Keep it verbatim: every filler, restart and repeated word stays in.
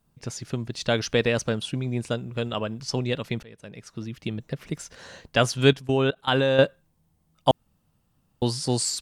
dass sie fünfundvierzig Tage später erst beim Streamingdienst landen können, aber Sony hat auf jeden Fall jetzt einen Exklusivdeal mit Netflix. Das wird wohl alle so